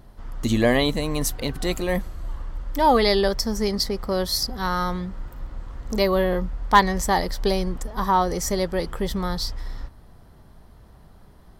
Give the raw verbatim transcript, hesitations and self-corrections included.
Did you learn anything in in particular? No, we learned lots of things because um, there were panels that explained how they celebrate Christmas.